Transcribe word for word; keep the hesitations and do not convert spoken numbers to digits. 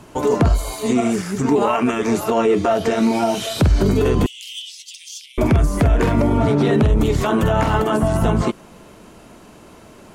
رو همه روزای بدمون ببین از سرمون دیگه نمیخندم عزیزم